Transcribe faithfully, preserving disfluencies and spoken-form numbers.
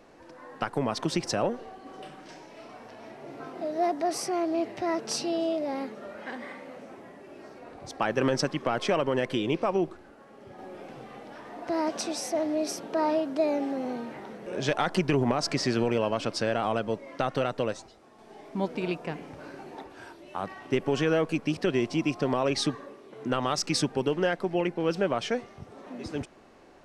Takú masku si chcel? Lebo sa mi páčila. Spider-Man sa ti páči, alebo nejaký iný pavúk? Páči sa mi Spider-Man. Že aký druh masky si zvolila vaša dcéra, alebo táto ratolesť? Motýlika. A tie požiadavky týchto detí, týchto malých sú, na masky sú podobné, ako boli, povedzme, vaše? Myslím,